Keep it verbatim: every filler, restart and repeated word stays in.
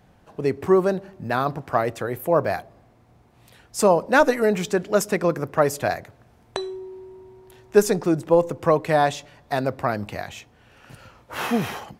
with a proven non-proprietary four-bat. So now that you're interested, let's take a look at the price tag. This includes both the Pro Cash and the Prime Cash. Whew.